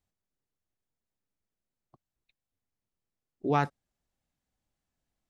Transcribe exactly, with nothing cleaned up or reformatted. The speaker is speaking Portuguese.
O, a-